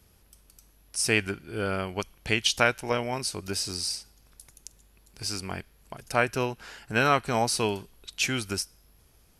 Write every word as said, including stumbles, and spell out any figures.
say the, uh, what page title I want. So this is this is my, my title, and then I can also choose this